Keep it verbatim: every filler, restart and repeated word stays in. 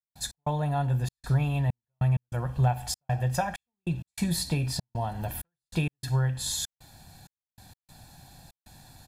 scrolling onto the screen and going into the left side. That's actually two states in one. The first state is where it's